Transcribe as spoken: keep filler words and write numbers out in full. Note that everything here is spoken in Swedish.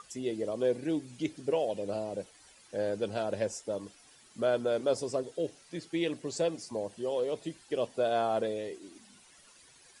seger. Han är ruggigt bra den här, eh, den här hästen. Men, eh, men som sagt åttio spelprocent snart. Ja, jag tycker att det är... Eh,